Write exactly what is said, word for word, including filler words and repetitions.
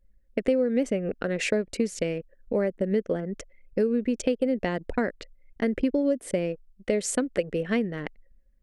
If they were missing on a Shrove Tuesday or at the Midland, it would be taken in bad part, and people would say, "There's something behind that."